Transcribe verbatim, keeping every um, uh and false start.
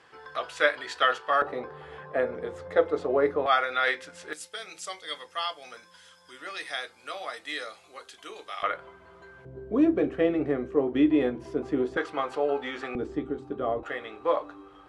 upset and he starts barking, and it's kept us awake a lot of nights. It's, it's been something of a problem, and we really had no idea what to do about it. We have been training him for obedience since he was six months old using the Secrets to Dog Training book.